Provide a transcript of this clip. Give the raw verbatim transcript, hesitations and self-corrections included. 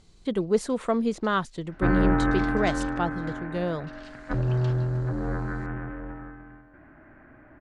A whistle from his master to bring him to be caressed by the little girl.